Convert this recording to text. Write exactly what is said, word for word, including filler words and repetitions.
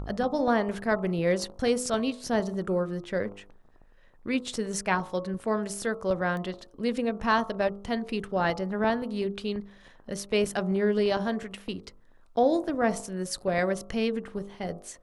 A double line of carbineers, placed on each side of the door of the church, reached to the scaffold and formed a circle around it, leaving a path about ten feet wide, and around the guillotine a space of nearly a hundred feet. All the rest of the square was paved with heads.